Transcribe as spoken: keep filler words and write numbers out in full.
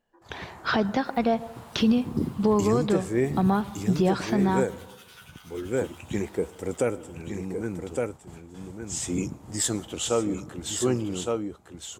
Хайдах эрэ кини буолуоду, ама диах санаа. Volver, que tienes que despertarte, tienes que despertarte en algún momento. Sí, dicen nuestros sabios que el sueño, sabios que el sueño